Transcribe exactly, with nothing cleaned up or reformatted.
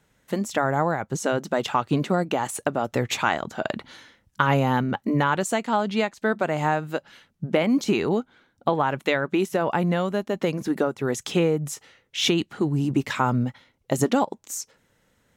and start our episodes by talking to our guests about their childhood. I am not a psychology expert, but I have been to a lot of therapy, so I know that the things we go through as kids shape who we become as adults.